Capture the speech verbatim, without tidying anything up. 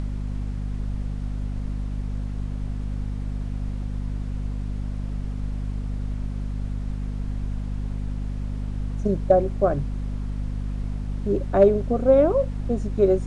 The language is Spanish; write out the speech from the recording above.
Sí, tal cual. Y hay un correo que si quieres